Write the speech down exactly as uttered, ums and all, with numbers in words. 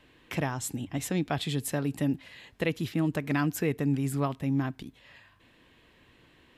krásny. Aj sa mi páči, že celý ten tretí film tak rámcuje ten vizuál tej mapy.